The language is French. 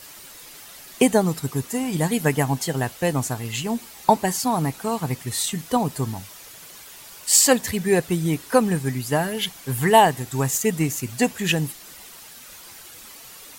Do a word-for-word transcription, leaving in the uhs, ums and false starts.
Et d'un autre côté, il arrive à garantir la paix dans sa région en passant un accord avec le sultan ottoman. Seul tribut à payer comme le veut l'usage, Vlad doit céder ses deux plus jeunes